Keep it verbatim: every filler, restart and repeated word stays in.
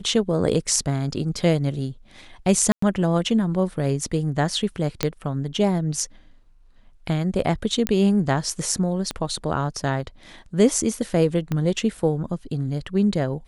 will expand internally, a somewhat larger number of rays being thus reflected from the jambs, and the aperture being thus the smallest possible outside. This is the favoured military form of inlet window.